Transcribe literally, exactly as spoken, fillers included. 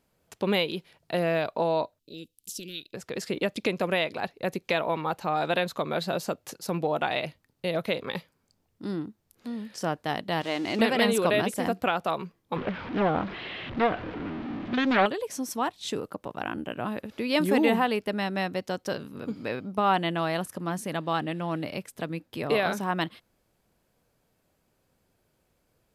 på mig. Uh, och jag, ska, ska, jag tycker inte om regler. Jag tycker om att ha överenskommelser så att, som båda är, är okej med. Mm. Mm. Så att där, där är en, en men, överenskommelse. Men jo, det är viktigt att prata om, om det. Ja. Det, blir ni aldrig liksom svartsjuka på varandra då? Du jämförde det här lite med, med vet, att barnen och älskar man sina barnen någon extra mycket och, ja. och så här, men